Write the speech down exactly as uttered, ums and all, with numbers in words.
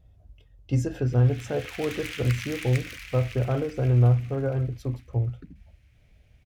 Diese für seine Zeit hohe Differenzierung war für alle seine Nachfolger ein Bezugspunkt.